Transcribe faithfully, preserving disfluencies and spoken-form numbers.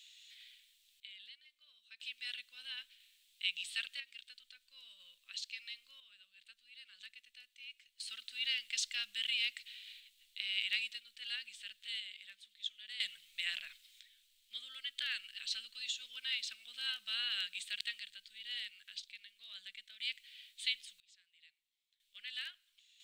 E, lehenengo jakin beharrekoa da, e, gizartean gertatutako azkenengo edo gertatu diren aldaketetatik sortu diren kezka berriek e, eragiten dutela gizarte erantzukizunaren beharra. Modul honetan, azalduko dizueguna izango da, ba, gizartean gertatu diren azkenengo aldaketa horiek zeintzuk izan diren. Honela,